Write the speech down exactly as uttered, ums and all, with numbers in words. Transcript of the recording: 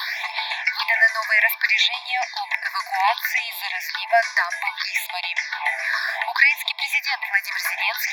Выдано новое распоряжение об эвакуации из уязвимых дамб в Измаре. Украинский президент Владимир Зеленский